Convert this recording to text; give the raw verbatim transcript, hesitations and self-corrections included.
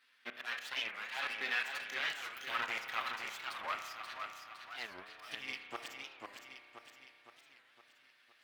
You might say, you might have been asked to dress one of these competitions once, once, once, and